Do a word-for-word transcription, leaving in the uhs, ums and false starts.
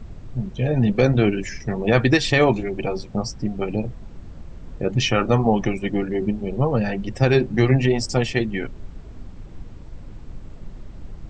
Yani ben de öyle düşünüyorum. Ya bir de şey oluyor birazcık, nasıl diyeyim böyle. Ya dışarıdan mı o gözle görülüyor bilmiyorum ama yani gitarı görünce insan şey diyor.